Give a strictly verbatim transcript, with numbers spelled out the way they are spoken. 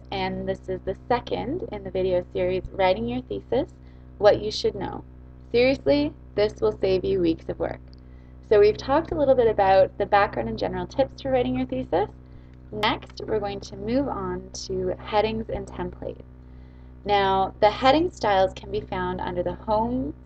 and this is the second in the video series, Writing Your Thesis, What You Should Know. Seriously, this will save you weeks of work. So we've talked a little bit about the background and general tips for writing your thesis. Next, we're going to move on to headings and templates. Now, the heading styles can be found under the Home